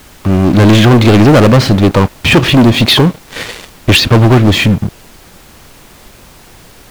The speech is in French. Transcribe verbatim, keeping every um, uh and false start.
Euh, la légende d'Y Z, à la base, ça devait être un pur film de fiction. Et je sais pas pourquoi je me suis